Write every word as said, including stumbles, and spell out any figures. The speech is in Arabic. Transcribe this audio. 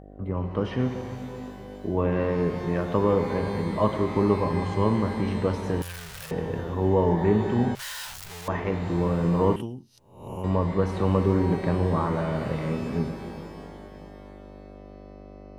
ينتشر، ويعتبر القطر كله بقى نصان، مفيش بس هو وبنته واحد ومراته، هما بس هما دول اللي كانوا على يعني